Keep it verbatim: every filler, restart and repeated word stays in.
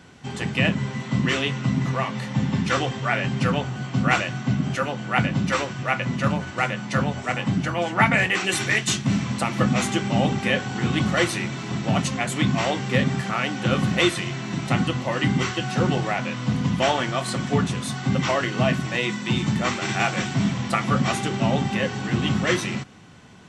to get really crunk. Gerbil, rabbit, gerbil, rabbit, gerbil, rabbit, gerbil, rabbit, gerbil, rabbit, gerbil, rabbit, gerbil, rabbit in this bitch. Time for us to all get really crazy. Watch as we all get kind of hazy. Time to party with the gerbil rabbit. Falling off some porches, the party life may become a habit. Time for us to all get really crazy.